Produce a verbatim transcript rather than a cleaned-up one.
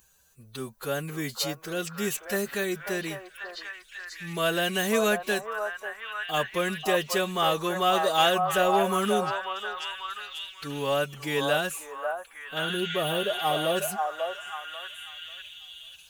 दुकान विचित्रच दिसतंय काहीतरी. मला नाही वाटत आपण त्याच्या मागोमाग आत जावं म्हणून. तू आत गेलास आणि बाहेर आलास